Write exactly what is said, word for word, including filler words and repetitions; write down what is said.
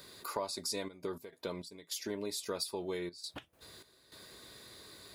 cross-examined their victims in extremely stressful ways.